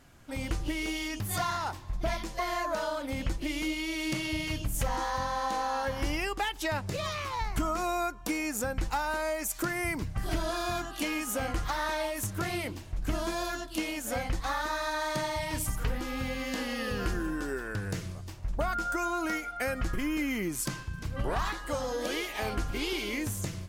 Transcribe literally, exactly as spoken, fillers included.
Pizza, pepperoni pizza. You betcha. Yeah. Cookies and ice cream. Cookies and ice cream. Cookies and ice cream. Broccoli and peas. Broccoli and peas.